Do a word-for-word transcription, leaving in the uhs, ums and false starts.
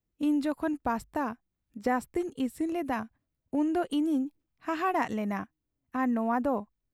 ᱤᱧ ᱡᱚᱠᱷᱚᱱ ᱯᱟᱥᱛᱟ ᱡᱟᱹᱥᱛᱤᱧ ᱤᱥᱤᱱ ᱞᱮᱫᱟ ᱩᱱᱫᱚ ᱤᱧᱤᱧ ᱦᱟᱦᱟᱲᱟᱜ ᱞᱮᱱᱟ ᱟᱨ ᱱᱚᱶᱟ ᱫᱚ